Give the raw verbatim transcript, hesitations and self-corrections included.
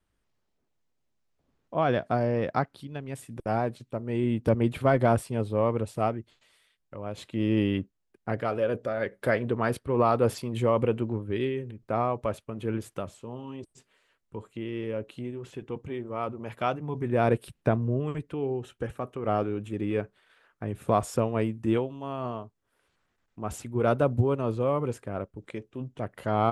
Olha, é, aqui na minha cidade tá meio, tá meio devagar assim as obras, sabe? Eu acho que a galera tá caindo mais pro lado assim de obra do governo e tal, participando de licitações, porque aqui o setor privado, o mercado imobiliário aqui tá muito superfaturado, eu diria. A inflação aí deu uma, uma segurada boa nas obras, cara, porque tudo tá caro.